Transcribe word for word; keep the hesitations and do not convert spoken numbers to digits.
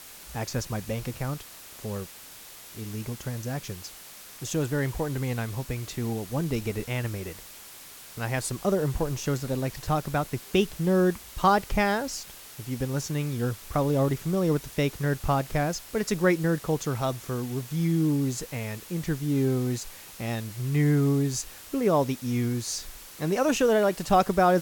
access my bank account for illegal transactions. This show is very important to me, and I'm hoping to one day get it animated. And I have some other important shows that I'd like to talk about. The Fake Nerd Podcast. If you've been listening, you're probably already familiar with the Fake Nerd Podcast, but it's a great nerd culture hub for reviews and interviews and news, really all the U's. And the other show that I'd like to talk about is